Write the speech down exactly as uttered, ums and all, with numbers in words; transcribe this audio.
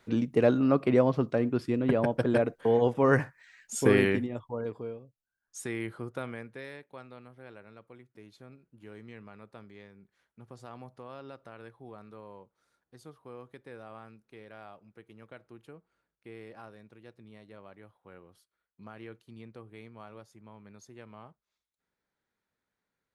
literal no queríamos soltar, inclusive nos llevamos a pelear todo por, por ver quién Sí, iba a jugar el juego. sí, justamente cuando nos regalaron la PlayStation, yo y mi hermano también nos pasábamos toda la tarde jugando esos juegos que te daban, que era un pequeño cartucho que adentro ya tenía ya varios juegos. Mario quinientos Game o algo así más o menos se llamaba.